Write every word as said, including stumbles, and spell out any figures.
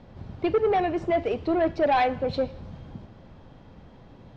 තිබුණේ මම විශ්නත ඉතුරු වෙච්ච රායන් පෙෂේ